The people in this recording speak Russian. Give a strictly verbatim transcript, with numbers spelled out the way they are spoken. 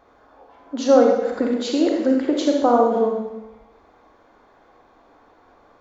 джой включи выключи паузу